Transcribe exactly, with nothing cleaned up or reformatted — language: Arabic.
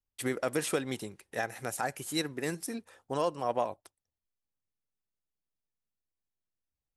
مش بيبقى فيرتشوال ميتنج، يعني احنا ساعات كتير بننزل ونقعد مع بعض.